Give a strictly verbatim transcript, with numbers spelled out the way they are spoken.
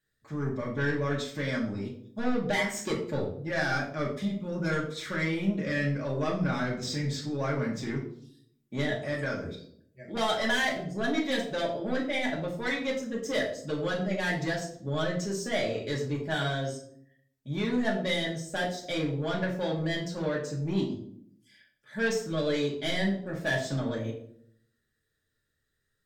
group, a very large family. Oh, basketful. Yeah, of people that are trained and alumni of the same school I went to. Yeah. And others. Yeah. Well, and I, let me just, the only thing, before you get to the tips, the one thing I just wanted to say is because you have been such a wonderful mentor to me, personally and professionally.